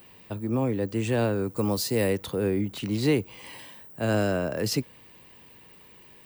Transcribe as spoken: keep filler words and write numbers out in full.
L'argument, il a déjà euh, commencé à être euh, utilisé. Euh, c'est